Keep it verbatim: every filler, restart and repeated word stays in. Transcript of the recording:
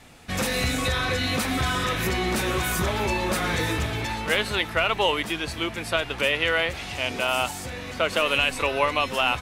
This is incredible. We do this loop inside the bay here, right? And uh, starts out with a nice little warm-up lap.